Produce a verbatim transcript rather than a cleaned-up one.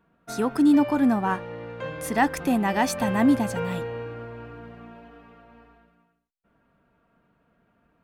記憶に残るのは辛くて流した涙じゃない。